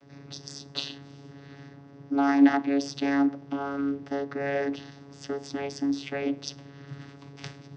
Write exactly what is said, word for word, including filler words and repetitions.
just line up your stamp on the grid so it's nice and straight.